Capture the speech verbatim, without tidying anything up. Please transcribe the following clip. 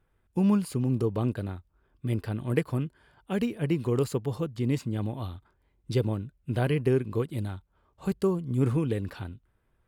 ᱩᱢᱩᱞ ᱥᱩᱢᱩᱝ ᱫᱚ ᱵᱟᱝ ᱠᱟᱱᱟ, ᱢᱮᱱᱠᱷᱟᱱ ᱚᱸᱰᱮ ᱠᱷᱚᱱ ᱟᱹᱰᱤ ᱟᱹᱰᱤ ᱜᱚᱲᱚ ᱥᱚᱯᱚᱦᱚᱫ ᱡᱤᱱᱤᱥ ᱧᱟᱢᱚᱜᱼᱟ ᱾ ᱡᱮᱢᱚᱱ ᱫᱟᱨᱮ ᱰᱟᱹᱨ ᱜᱚᱡ ᱮᱱᱟ ᱦᱚᱭᱛᱚ ᱧᱩᱨᱦᱩ ᱞᱮᱱᱠᱷᱟᱱ